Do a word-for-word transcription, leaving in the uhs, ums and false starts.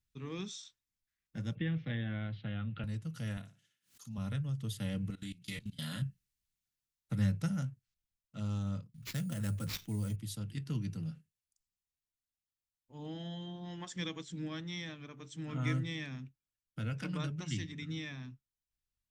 Terus? Nah, tapi yang saya sayangkan itu kayak kemarin waktu saya beli gamenya, ternyata uh, saya nggak dapat sepuluh episode itu gitu loh. Oh, Mas nggak dapat semuanya ya, nggak dapat semua Uh, gamenya ya. Padahal kan udah Terbatas beli ya gitu. jadinya ya.